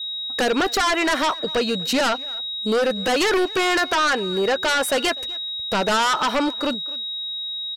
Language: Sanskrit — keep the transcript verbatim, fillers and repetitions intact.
कर्मचारिणः उपयुज्य निर्दयरूपेण तान् निरकासयत् तदा अहं क्रुद्ध